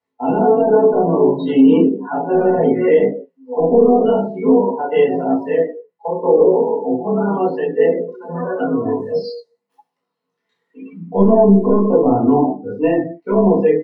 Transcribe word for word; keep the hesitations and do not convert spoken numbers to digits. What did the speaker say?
あなた方のうちに働いて、志を立てさせ、ことを行わせてくださったのです。この御言葉のですね、今日の説